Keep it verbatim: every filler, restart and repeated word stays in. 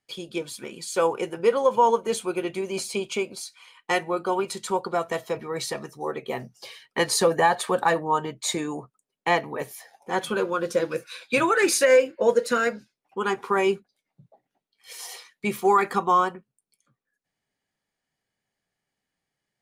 he gives me. So in the middle of all of this, we're going to do these teachings, and we're going to talk about that February seventh word again. And so that's what I wanted to end with. That's what I wanted to end with. You know what I say all the time when I pray before I come on?